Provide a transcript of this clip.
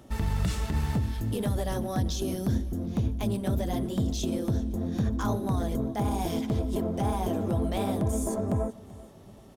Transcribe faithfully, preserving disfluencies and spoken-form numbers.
You know that I want you, and you know that I need you. I want it bad, you bad romance.